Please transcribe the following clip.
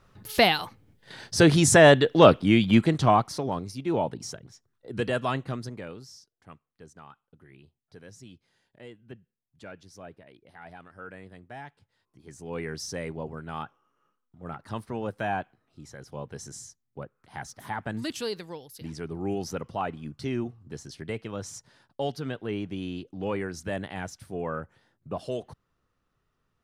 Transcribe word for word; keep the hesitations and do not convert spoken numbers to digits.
Fail. So he said, look, you, you can talk so long as you do all these things. The deadline comes and goes. Trump does not agree to this. He, uh, the judge is like, I, I haven't heard anything back. His lawyers say, well, we're not, we're not comfortable with that. He says, well, this is what has to happen. Literally the rules. Yeah. These are the rules that apply to you too. This is ridiculous. Ultimately, the lawyers then asked for the whole